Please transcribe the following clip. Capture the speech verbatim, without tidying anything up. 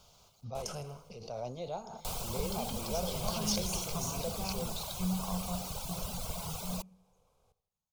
Bai, eta gainera, lehenak bigarren jaseik konbidatu zuen.